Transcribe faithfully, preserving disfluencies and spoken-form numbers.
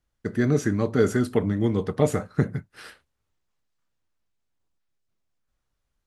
que tienes y no te decides por ninguno, ¿te pasa?